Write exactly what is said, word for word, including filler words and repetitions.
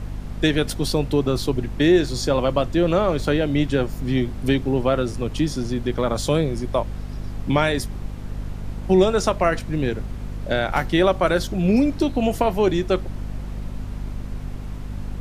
teve a discussão toda sobre peso, se ela vai bater ou não. Isso aí a mídia veiculou várias notícias e declarações e tal. Mas, pulando essa parte primeiro, é, a Kayla aparece muito como favorita